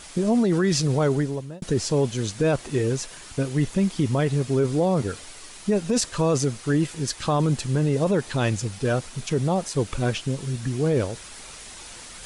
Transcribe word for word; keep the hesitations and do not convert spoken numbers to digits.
The only reason why we lament a soldier's death is that we think he might have lived longer. Yet this cause of grief is common to many other kinds of death which are not so passionately bewailed.